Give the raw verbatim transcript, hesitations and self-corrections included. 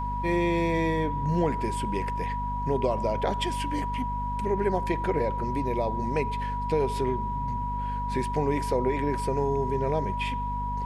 E multe subiecte, nu doar de acest subiect, e problema fiecăruia. Când vine la un meci, stă eu să-l, să-i spun lui X sau lui Y să nu vină la meci.